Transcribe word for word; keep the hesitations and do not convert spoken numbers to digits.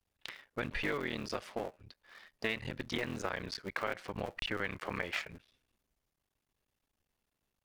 When purines are formed, they inhibit the enzymes required for more purine formation.